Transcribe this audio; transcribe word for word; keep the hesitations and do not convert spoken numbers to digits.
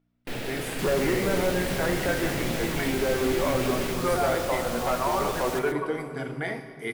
Internet